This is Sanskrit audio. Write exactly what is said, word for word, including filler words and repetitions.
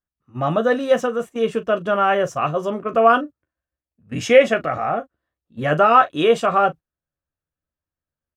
मम दलीयसदस्येषु तर्जनाय साहसं कृतवान्, विशेषतः यदा एषः